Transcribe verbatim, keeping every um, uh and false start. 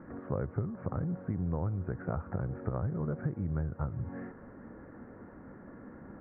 zwei fünf eins sieben neun sechs acht eins drei oder per E-Mail an